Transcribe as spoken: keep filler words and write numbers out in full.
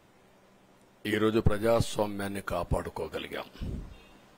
ఈరోజు ప్రజాస్వామ్యాన్ని కాపాడుకోగలిగాం.